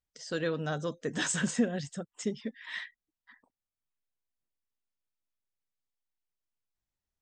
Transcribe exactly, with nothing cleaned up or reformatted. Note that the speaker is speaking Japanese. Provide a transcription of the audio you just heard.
それをなぞって出させられたっていう。